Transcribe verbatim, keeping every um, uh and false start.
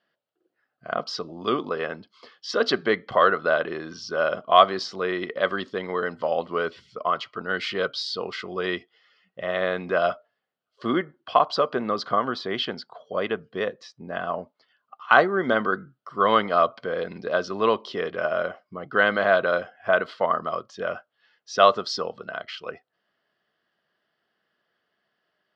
Absolutely. And such a big part of that is uh, obviously everything we're involved with, entrepreneurship, socially, and uh, food pops up in those conversations quite a bit now. I remember growing up, and as a little kid, uh, my grandma had a had a farm out uh, south of Sylvan, actually.